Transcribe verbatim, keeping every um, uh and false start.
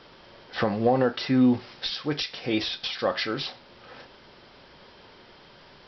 from one or two switch case structures.